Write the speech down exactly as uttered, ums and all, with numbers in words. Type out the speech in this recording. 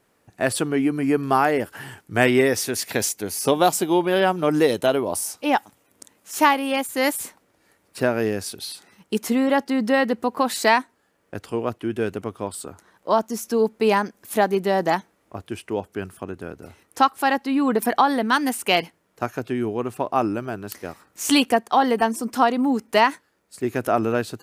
er så mye, mye mer med Jesus Kristus. Så vær så god, Miriam, nå leder du oss. Ja. Kjære Jesus. Kjære Jesus. Jeg tror at du døde på korset. Jeg tror at du døde på korset. Og at du sto opp igjen fra de døde. At du sto opp igjen fra de døde. Takk for at du gjorde det for alle mennesker. Takk at du gjorde det for alle mennesker. Slik at alle de som tar imot det. Slik at alle de som